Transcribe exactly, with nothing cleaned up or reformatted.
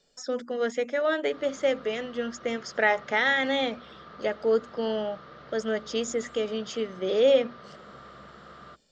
assunto com você que eu andei percebendo de uns tempos para cá, né? De acordo com, com as notícias que a gente vê.